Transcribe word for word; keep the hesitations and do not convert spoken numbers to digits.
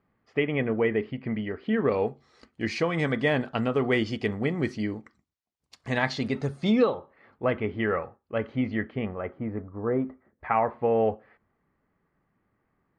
stating in a way that he can be your hero, you're showing him again another way he can win with you and actually get to feel like a hero, like he's your king, like he's a great, powerful,